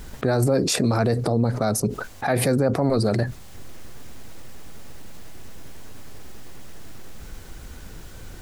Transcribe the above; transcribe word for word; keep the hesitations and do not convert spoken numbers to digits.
Biraz da işin maharetli olmak lazım. Herkes de yapamaz öyle.